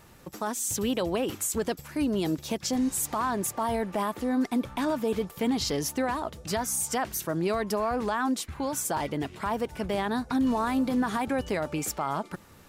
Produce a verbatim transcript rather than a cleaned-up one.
Plus, suite awaits with a premium kitchen, spa-inspired bathroom, and elevated finishes throughout. Just steps from your door, lounge poolside in a private cabana, unwind in the hydrotherapy spa,